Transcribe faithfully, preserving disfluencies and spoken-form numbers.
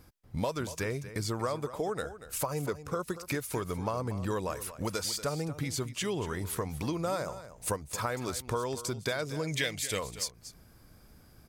Mother's Day is around the corner. Find the perfect gift for the mom in your life with a stunning piece of jewelry from Blue Nile. From timeless pearls to dazzling gemstones.